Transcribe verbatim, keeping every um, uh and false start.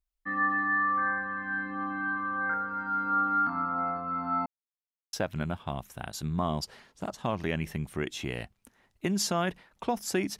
Seven and a half thousand miles, so that's hardly anything for its year. Inside, cloth seats